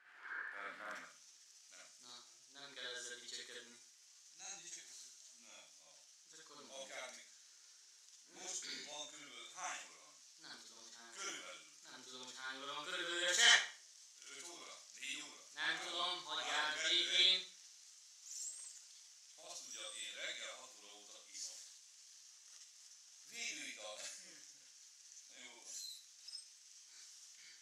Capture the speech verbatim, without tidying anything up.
No, no, no. No, nem kell ezzel dicsekedni. Nem dicsekedni? Nem, oh. Akármi. Most van körülbelül hány óra van? Nem tudom, hogy hány óra. Körülbelül. Nem tudom, hogy hány óra van körülbelül se. öt óra? négy óra? Nem tudom, hagyjál békén. Azt tudja, én reggel hat óra óta iszom. Védőital. Jó van.